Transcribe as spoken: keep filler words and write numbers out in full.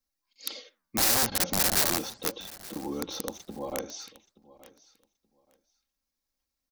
Men have never understood the words of the wise.